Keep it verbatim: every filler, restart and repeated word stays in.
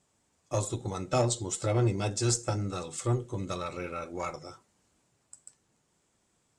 Els documentals mostraven imatges tant del front com de la rereguarda.